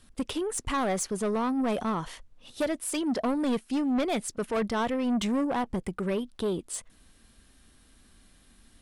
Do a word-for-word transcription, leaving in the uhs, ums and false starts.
The king's palace was a long way off, yet it seemed only a few minutes before Dotterine drew up at the great gates.